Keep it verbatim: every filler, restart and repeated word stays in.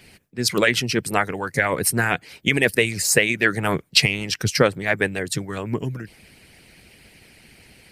this relationship is not going to work out. It's not, even if they say they're going to change, because trust me, I've been there too, where I'm, I'm going to